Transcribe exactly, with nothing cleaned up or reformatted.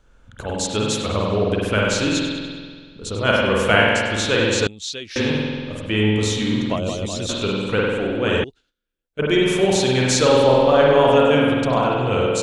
Constance for her morbid fancies. As a matter of fact, the same sensation of being pursued by a persistent, fretful whale had been forcing itself on my rather over-tired nerves